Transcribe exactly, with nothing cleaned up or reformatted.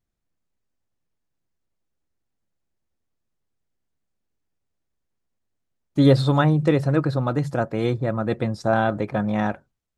Sí, esos son más interesantes porque son más de estrategia, más de pensar, de cranear.